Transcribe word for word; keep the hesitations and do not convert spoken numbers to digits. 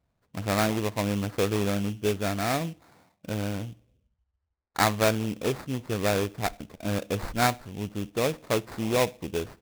مثلا اگه بخوام یه مثال ایرانی بزنم، اولین اسمی که برای اسنپ وجود داشت تاکسیاب بوده